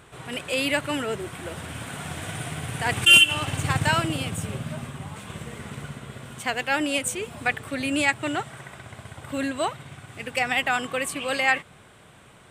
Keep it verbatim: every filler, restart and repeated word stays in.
মানে এই রকম রোদ উঠলো, তার জন্য ছাতাও নিয়েছি, ছাতাটাও নিয়েছি বাট খুলিনি এখনো, খুলবো। একটু ক্যামেরাটা অন করেছি বলে আর